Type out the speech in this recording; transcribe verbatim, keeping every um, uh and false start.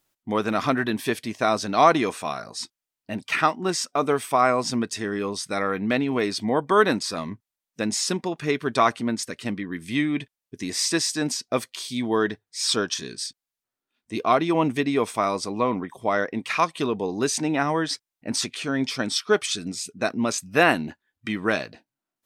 more than one hundred fifty thousand audio files, and countless other files and materials that are in many ways more burdensome than simple paper documents that can be reviewed with the assistance of keyword searches. The audio and video files alone require incalculable listening hours and securing transcriptions that must then be read.